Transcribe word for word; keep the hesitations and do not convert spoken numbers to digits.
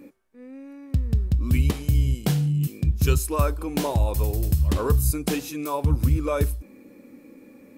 Lean, just like a model, a representation of a real life